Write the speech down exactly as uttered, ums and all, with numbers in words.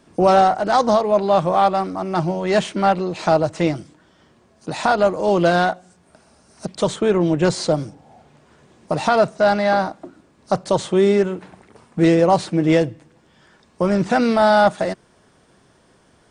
والأظهر والله أعلم أنه يشمل حالتين. الحالة الأولى التصوير المجسم، والحالة الثانية التصوير برسم اليد، ومن ثم فإن